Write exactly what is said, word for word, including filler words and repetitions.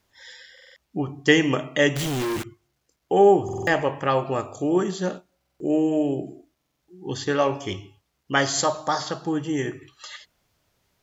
O tema é dinheiro. Ou verba para alguma coisa, ou, ou sei lá o quê. Mas só passa por dinheiro.